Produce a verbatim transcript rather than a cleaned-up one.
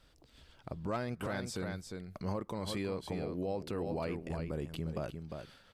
a Bryan Cranston, Cranston mejor conocido, mejor conocido como Walter, Walter White, White en Breaking Bad. Bad.